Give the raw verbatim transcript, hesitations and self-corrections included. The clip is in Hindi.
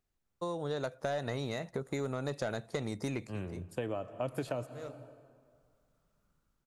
तो मुझे लगता है नहीं है, क्योंकि उन्होंने चाणक्य नीति लिखी थी। हम्म, सही बात, अर्थशास्त्र।